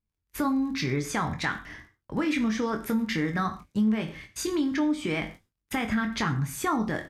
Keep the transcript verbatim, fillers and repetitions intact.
增值校长。为什么说增值呢？因为新民中学在它长校的